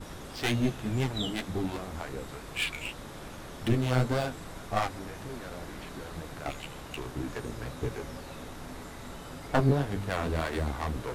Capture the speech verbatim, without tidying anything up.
Seyyid-i Muhibbullah yazılmıştır. Dünyada ahirete yararı iş görmek lazım olduğu bildirilmektedir. Allah-u Teala'ya hamdolsun.